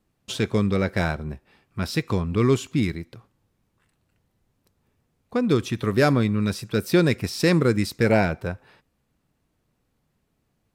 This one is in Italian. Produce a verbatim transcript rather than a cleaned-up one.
secondo la carne, ma secondo lo Spirito. Quando ci troviamo in una situazione che sembra disperata,